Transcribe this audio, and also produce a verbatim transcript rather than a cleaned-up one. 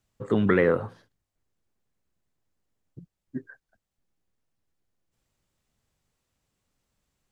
Un bledo.